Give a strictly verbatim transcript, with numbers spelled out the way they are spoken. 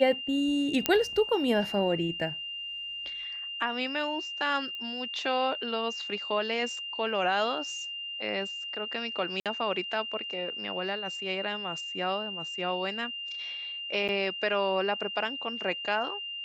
¿Y a ti? ¿Y cuál es tu comida favorita? A mí me gustan mucho los frijoles colorados. Es creo que mi comida favorita porque mi abuela la hacía y era demasiado, demasiado buena. Eh, pero la preparan con recado.